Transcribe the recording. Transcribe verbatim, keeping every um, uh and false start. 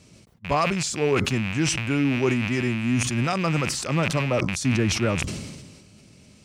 Bobby Slowik can just do what he did in Houston. And I'm not, I'm not talking about C J Stroud's